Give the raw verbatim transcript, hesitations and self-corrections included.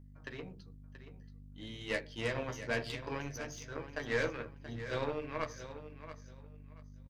Trento, Trento. E aqui é uma cidade de colonização italiana. Então, nossa, nossa.